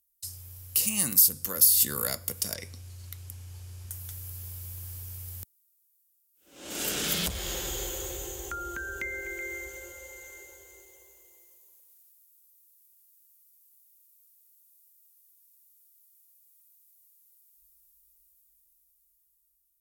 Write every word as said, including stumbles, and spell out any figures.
can suppress your appetite.